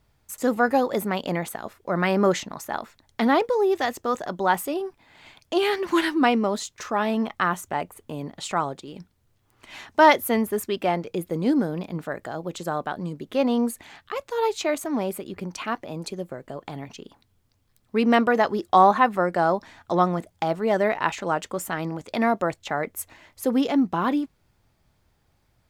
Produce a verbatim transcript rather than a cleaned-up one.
So Virgo is my inner self, or my emotional self. And I believe that's both a blessing and one of my most trying aspects in astrology. But since this weekend is the new moon in Virgo, which is all about new beginnings, I thought I'd share some ways that you can tap into the Virgo energy. Remember that we all have Virgo, along with every other astrological sign within our birth charts, so we embody